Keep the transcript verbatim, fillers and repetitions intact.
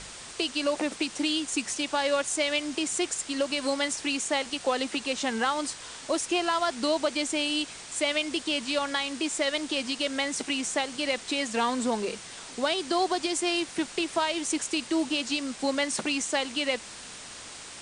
Fifty kilo, fifty three, sixty five और seventy six kilo के women's free style की qualification rounds. उसके अलावा दो बजे से ही सेवेंटी केजी और नाइन्टी सेवन केजी के मेंस फ्री स्टाइल के रेपचेज राउंड्स होंगे। वहीं दो बजे से ही fifty five, sixty two KG women's free style की रेप